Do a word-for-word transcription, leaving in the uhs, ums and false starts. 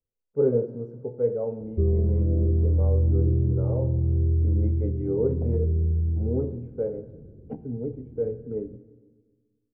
Por exemplo, se você for pegar o Mickey mesmo, o Mickey Mouse original e o Mickey de hoje, é muito diferente. Muito diferente mesmo.